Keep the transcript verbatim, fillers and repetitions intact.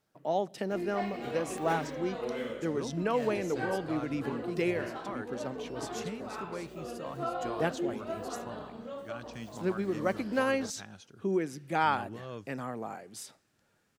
All ten of them this last week. There was no way in the world we would even dare to be presumptuous. Change the way he saw his job. That's why he did his throwing. So that we would recognize who is God in our lives.